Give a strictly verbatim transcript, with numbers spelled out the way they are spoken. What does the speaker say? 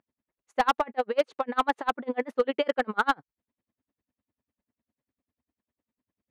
சாப்பாட்டை வேஸ்ட் பண்ணாம சாப்பிடுங்கன்னு சொல்லிட்டே இருக்கணுமா?